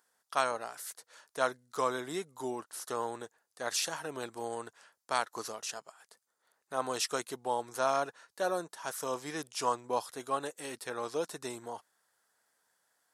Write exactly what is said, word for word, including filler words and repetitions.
قرار است در گالری گلدستون در شهر ملبورن برگزار شود. نمایشگاهی که بامزر در آن تصاویر جانباختگان اعتراضات دیماه